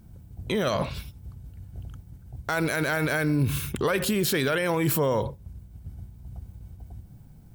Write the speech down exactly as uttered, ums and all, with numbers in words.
you know, and and and and like he said, that ain't only for